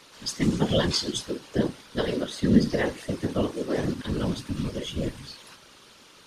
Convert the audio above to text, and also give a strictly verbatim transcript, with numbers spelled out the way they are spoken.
Estem parlant, sens dubte, de la inversió més gran feta pel govern en noves tecnologies.